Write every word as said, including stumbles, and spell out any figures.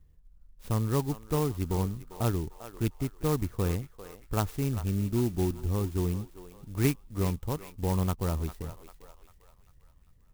চন্দ্ৰগুপ্তৰ জীৱন আৰু কৃতিত্বৰ বিষয়ে প্ৰাচীন হিন্দু, বৌদ্ধ, জৈন, গ্ৰীক গ্ৰন্থত বৰ্ণনা কৰা হৈছে।